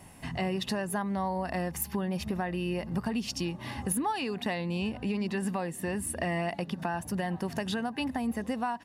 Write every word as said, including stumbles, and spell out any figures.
Jeszcze za mną wspólnie śpiewali wokaliści z mojej uczelni, Uni Jazz Voices, ekipa studentów, także no piękna inicjatywa.